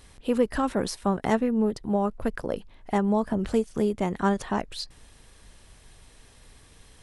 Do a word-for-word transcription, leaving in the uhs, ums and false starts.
He recovers from every mood more quickly and more completely than other types.